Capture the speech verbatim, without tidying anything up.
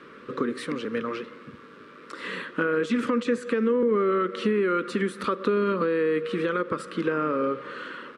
collection, j'ai mélangé. Euh, Gilles Francescano, euh, qui est euh, illustrateur et qui vient là parce qu'il a... Euh,